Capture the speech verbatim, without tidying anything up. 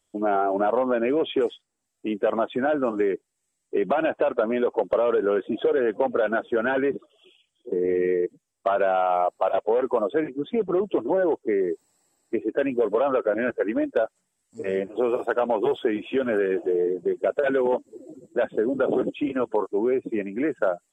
una, una ronda de negocios internacional donde eh, van a estar también los compradores, los decisores de compra nacionales eh, para, para poder conocer inclusive productos nuevos que, que se están incorporando a Camiones que Alimenta. Eh, nosotros sacamos dos ediciones de, de, del catálogo. La segunda fue en chino, portugués y en inglés a,